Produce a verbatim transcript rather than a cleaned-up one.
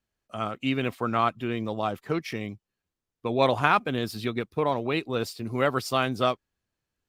uh, even if we're not doing the live coaching. But what'll happen is, is you'll get put on a wait list, and whoever signs up